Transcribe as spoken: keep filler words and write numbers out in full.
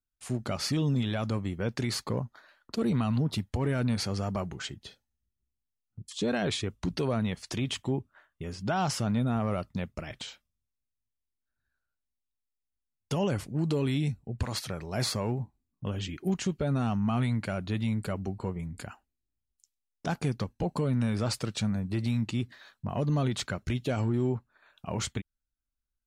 Fúka silný ľadový vetrisko, ktorý ma núti poriadne sa zababušiť. Včerajšie putovanie v tričku je zdá sa nenávratne preč. Dole v údolí, uprostred lesov, leží učupená malinká dedinka Bukovinka. Takéto pokojné, zastrčené dedinky ma od malička priťahujú a už pri